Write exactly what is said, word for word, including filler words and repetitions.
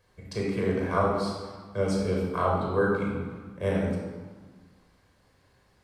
take care of the house as if I was working. And